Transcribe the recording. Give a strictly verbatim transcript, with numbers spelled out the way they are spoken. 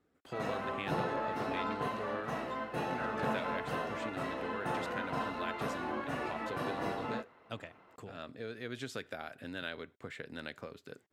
pull on the handle of a manual door opener without actually pushing on the door. It just kind of unlatches and, and pops open a little bit. Okay, cool. Um, it, it was just like that, and then I would push it, and then I closed it.